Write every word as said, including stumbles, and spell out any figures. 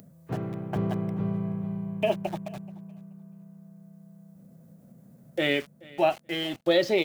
Eh, eh, puede ser,